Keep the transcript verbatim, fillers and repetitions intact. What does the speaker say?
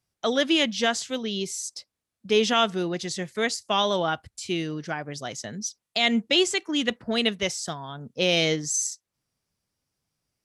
Olivia just released Deja Vu, which is her first follow-up to Driver's License. And basically the point of this song is